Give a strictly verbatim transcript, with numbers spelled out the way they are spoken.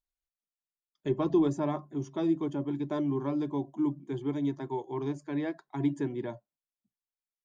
Aipatu bezala, Euskadiko txapelketan lurraldeko klub desberdinetako ordezkariak aritzen dira.